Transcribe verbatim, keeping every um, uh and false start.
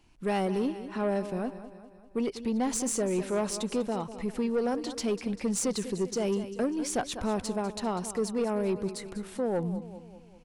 Rarely, however, will it be necessary for us to give up if we will undertake and consider for the day only such part of our task as we are able to perform.